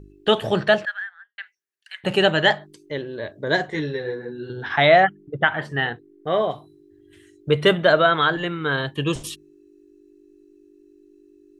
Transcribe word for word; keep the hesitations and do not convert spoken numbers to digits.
تدخل تالتة بقى يا معلم. انت كده بدأت ال... بدأت ال- الحياة بتاع أسنان. اه. بتبدأ بقى يا معلم، آه، تدوس.